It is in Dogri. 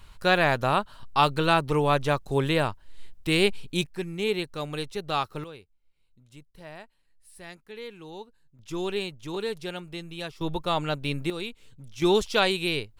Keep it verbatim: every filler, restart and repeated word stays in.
घरै दा अगला दरोआजा खोह्‌लेआ ते इक न्हेरे कमरे च दाखल होए जित्थै सैकड़े लोक जोरें-जोरें जनमदिन दियां शुभ-कामनां दिंदे होई जोश च आई गे।